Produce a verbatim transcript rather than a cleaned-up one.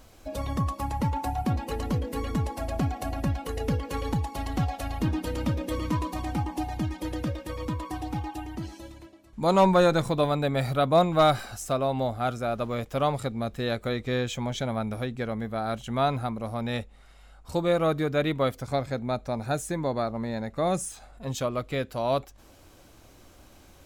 با نام و یاد خداوند مهربان و سلام و عرض ادب و احترام خدمت یکایی که شما شنونده های گرامی و ارجمند همراهان خوب رادیو دری با افتخار خدمتتان هستیم با برنامه انعکاس. انشالله که اطاعت